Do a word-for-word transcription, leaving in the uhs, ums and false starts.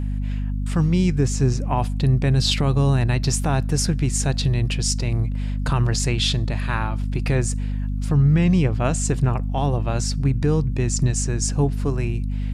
For me, this has often been a struggle, and I just thought this would be such an interesting conversation to have, because for many of us, if not all of us, we build businesses hopefully